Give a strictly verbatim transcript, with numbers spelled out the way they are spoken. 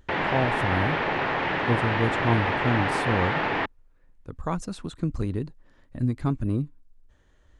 fire, over which hung the colonel's sword. The process was completed, and the company